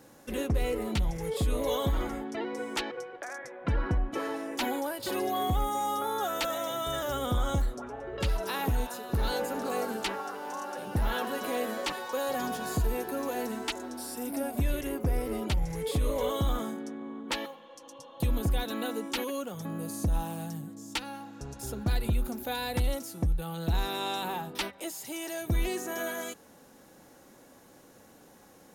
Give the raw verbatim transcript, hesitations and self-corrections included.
Debating on what you want, on what you want. I hate to contemplate it and complicate it, but I'm just sick of waiting, sick of you debating on what you want. You must got another dude on the side, somebody you confide into, don't lie. Is he the reason?